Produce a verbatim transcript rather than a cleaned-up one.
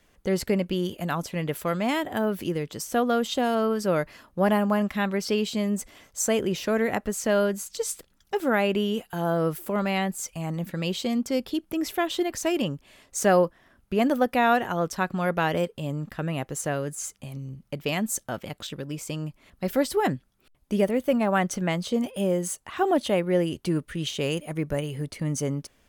There's going to be an alternative format of either just solo shows or one-on-one conversations, slightly shorter episodes, just a variety of formats and information to keep things fresh and exciting. So be on the lookout. I'll talk more about it in coming episodes in advance of actually releasing my first one. The other thing I want to mention is how much I really do appreciate everybody who tunes in